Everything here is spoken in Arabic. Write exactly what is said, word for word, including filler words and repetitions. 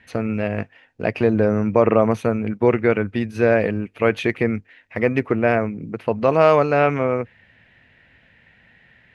مثلا آه، الاكل اللي من بره، مثلا البرجر، البيتزا، الفرايد تشيكن، الحاجات دي كلها بتفضلها ولا ما؟